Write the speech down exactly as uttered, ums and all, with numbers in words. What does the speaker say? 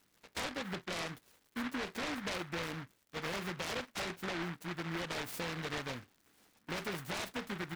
out of the plant into a closed-by drain that has a direct pipe flow into the nearby Seine River. Let us draft it to the